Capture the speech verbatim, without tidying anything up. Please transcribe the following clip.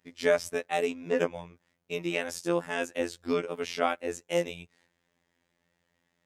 suggests that at a minimum, Indiana still has as good of a shot as any